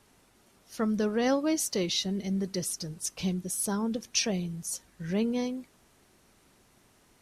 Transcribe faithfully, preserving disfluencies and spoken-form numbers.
From the railway station in the distance came the sound of trains, ringing.